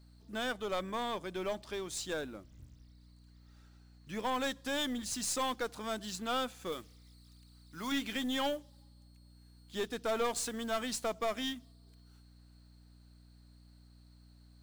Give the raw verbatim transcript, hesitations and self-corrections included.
Nerf de la mort et de l'entrée au ciel. Durant l'été mille six cent quatre-vingt-dix-neuf, Louis Grignon, qui était alors séminariste à Paris,